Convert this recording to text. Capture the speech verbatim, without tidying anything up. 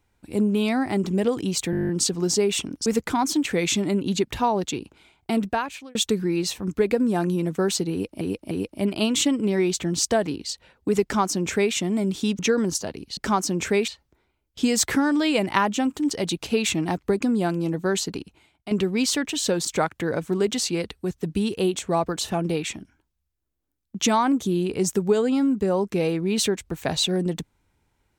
in Near and Middle Eastern civilizations, with a concentration in Egyptology, and bachelor's degrees from Brigham Young University in Ancient Near Eastern Studies, with a concentration in Hebrew German Studies. Concentration. He is currently an adjunct in education at Brigham Young University and a research associate of Religiosity with the B H Roberts Foundation. John Gee is the William Bill Gay Research Professor in the